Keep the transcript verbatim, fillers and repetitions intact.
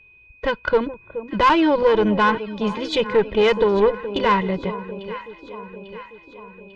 Takım dağ yollarından gizlice köprüye doğru ilerledi.